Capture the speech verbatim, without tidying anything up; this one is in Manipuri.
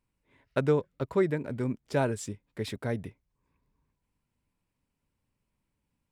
ꯑꯗꯣ ꯑꯈꯣꯏꯗꯪ ꯑꯗꯨꯝ ꯆꯥꯔꯁꯤ ꯀꯩꯁꯨ ꯀꯥꯏꯗꯦ꯫